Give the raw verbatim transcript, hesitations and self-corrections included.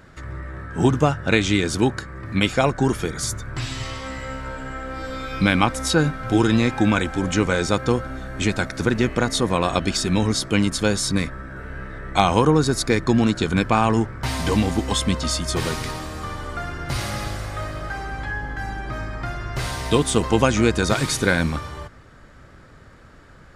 Hudba, režie, zvuk Michal Kurfürst. Mé matce, Purně Kumary Purdžové, za to, že tak tvrdě pracovala, abych si mohl splnit své sny. A horolezecké komunitě v Nepálu, domovu osmitisícovek. To, co považujete za extrém,